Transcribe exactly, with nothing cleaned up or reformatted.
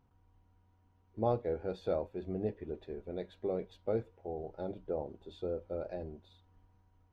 Margot herself is manipulative and exploits both Paul and Don to serve her ends.